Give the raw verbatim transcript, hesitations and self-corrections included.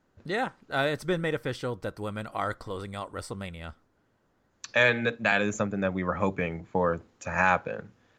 Yeah, uh, it's been made official that the women are closing out WrestleMania. And that is something that we were hoping for to happen.